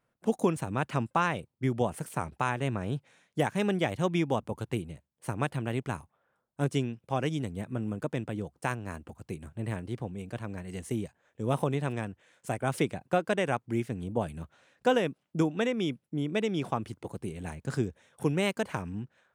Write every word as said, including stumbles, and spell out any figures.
พวกคุณสามารถทำป้ายบิลบอร์ดสักสามป้ายได้ไหมอยากให้มันใหญ่เท่าบิลบอร์ดปกติเนี่ยสามารถทำได้หรือเปล่าเอาจริงพอได้ยินอย่างเงี้ยมันมันก็เป็นประโยคจ้างงานปกติเนาะในฐานะที่ผมเองก็ทำงานเอเจนซี่อ่ะหรือว่าคนที่ทำงานสายกราฟิกอ่ะก็ก็ได้รับบรีฟอย่างนี้บ่อยเนาะก็เลยดูไม่ได้มีมีไม่ได้มีความผิดปกติอะไรก็คือคุณแม่ก็ถาม